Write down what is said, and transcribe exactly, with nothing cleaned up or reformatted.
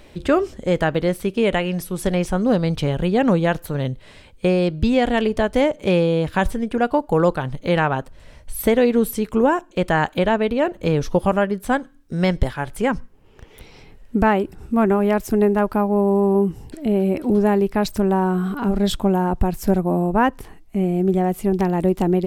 eta bereziki eragin zuzena izan du hementxe herrian Oiartzunen. E, bi errealitate e, jartzen ditulako kolokan, erabat. Zero hiru ziklua eta eraberian e, Eusko Jaurlaritzan menpe jartzia. Bai, bueno, Oiartzunen daukagu e, udal ikastola aurreskola partzuergo bat, e, mila bederatziehun eta laurogeita